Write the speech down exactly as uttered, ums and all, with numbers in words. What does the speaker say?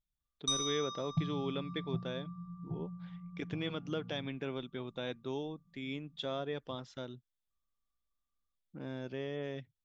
तो मेरे को ये बताओ कि जो ओलंपिक होता है वो कितने मतलब टाइम इंटरवल पे होता है, दो, तीन, चार या पांच साल? अरे